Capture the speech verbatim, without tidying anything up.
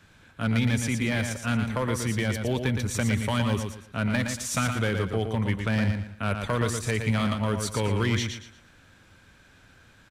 And Nina C B S and Thurles C B S both into semi-finals, and next Saturday they're both going to be playing, uh, Thurles taking on Ardscoil Reach.